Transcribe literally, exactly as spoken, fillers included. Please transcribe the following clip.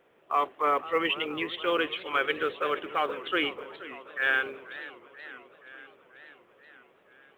of uh, provisioning new storage for my Windows Server two thousand three, and